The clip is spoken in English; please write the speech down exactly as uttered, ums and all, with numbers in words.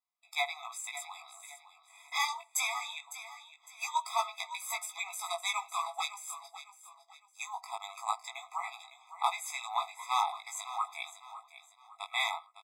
getting those six wings. How dare you? You will come and get me six wings so that they don't go to waste. You will come and collect a new brain. Obviously the one you have isn't working. But ma'am,